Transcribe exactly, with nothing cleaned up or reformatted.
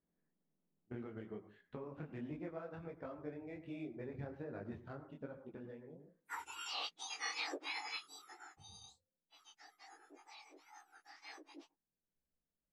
बिल्कुल बिल्कुल। तो फिर दिल्ली के बाद हम एक काम करेंगे कि मेरे ख्याल से राजस्थान की तरफ निकल जाएंगे।